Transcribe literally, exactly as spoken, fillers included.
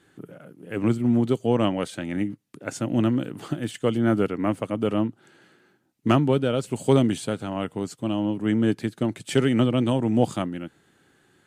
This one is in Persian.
امروز رو مود قرم قشنگ، یعنی اصلا اونم اشکالی نداره. من فقط دارم من باید در اصل رو خودم بیشتر تمرکز کنم و روی مدیتیت کنم که چرا اینا دارن رو مخم میرن.